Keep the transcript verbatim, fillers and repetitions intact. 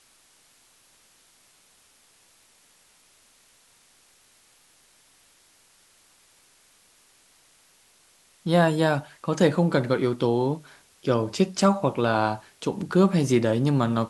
Yeah, yeah, có thể không cần có yếu tố kiểu chết chóc hoặc là trộm cướp hay gì đấy nhưng mà nó